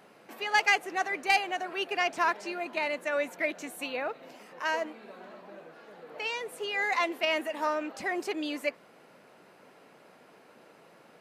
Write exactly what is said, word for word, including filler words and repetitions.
I feel like it's another day, another week, and I talk to you again. It's always great to see you. Um, fans here and fans at home turn to music.